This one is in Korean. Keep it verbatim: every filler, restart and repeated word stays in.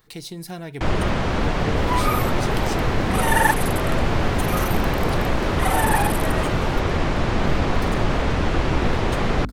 이렇게 신선하게